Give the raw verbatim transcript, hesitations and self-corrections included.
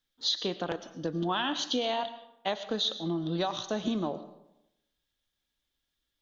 skitteret de moarnsstjer efkes oan in ljochte himel.